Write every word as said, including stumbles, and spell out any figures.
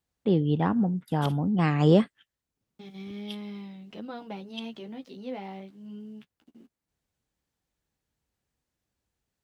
điều gì đó mong chờ mỗi ngày á. À, cảm ơn bà nha, kiểu nói chuyện với bà, ừm